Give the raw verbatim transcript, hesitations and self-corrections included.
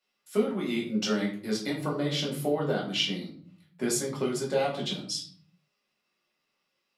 Food we eat and drink is information for that machine. This includes adaptogens.